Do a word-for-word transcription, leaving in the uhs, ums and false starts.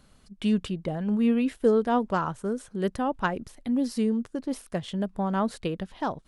Duty done, we refilled our glasses, lit our pipes, and resumed the discussion upon our state of health.